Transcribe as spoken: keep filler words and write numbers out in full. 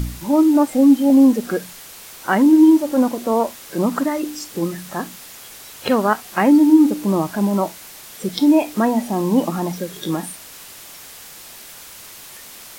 日本の先住民族、アイヌ民族のことをどのくらい知っていますか？今日はアイヌ民族の若者、関根摩耶さんにお話を聞きます。